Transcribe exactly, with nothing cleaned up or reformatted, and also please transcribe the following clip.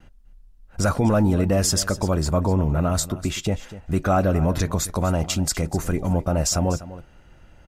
Zachumlaní lidé se skakovali z vagónů na nástupiště, vykládali modře kostkované čínské kufry omotané samolepkou